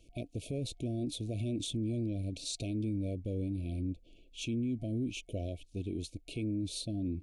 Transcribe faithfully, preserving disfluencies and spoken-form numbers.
At the first glance of the handsome young lad standing there bow in hand, she knew by witchcraft that it was the king's son.